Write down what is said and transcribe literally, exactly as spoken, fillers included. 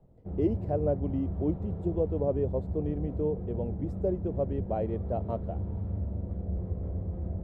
এই খেলনাগুলি ঐতিহ্যগতভাবে হস্তনির্মিত এবং বিস্তারিতভাবে বাইরেরটা আঁকা।